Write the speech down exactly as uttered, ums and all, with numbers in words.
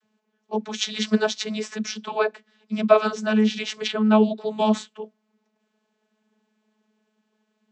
Opuściliśmy nasz cienisty przytułek i niebawem znaleźliśmy się na łuku mostu.